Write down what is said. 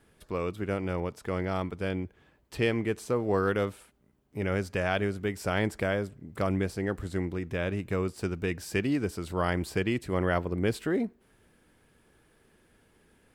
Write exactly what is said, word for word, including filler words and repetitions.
explodes. We don't know what's going on. But then Tim gets the word of, you know, his dad, who's a big science guy, has gone missing or presumably dead. He goes to the big city. This is Rhyme City to unravel the mystery.